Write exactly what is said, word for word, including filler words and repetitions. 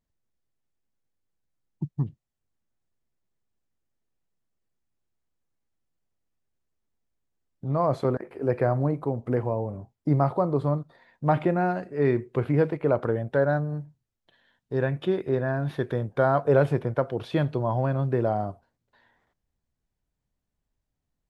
No, eso le, le queda muy complejo a uno. Y más cuando son, más que nada, eh, pues fíjate que la preventa eran, eran que eran setenta era el setenta por ciento más o menos de la,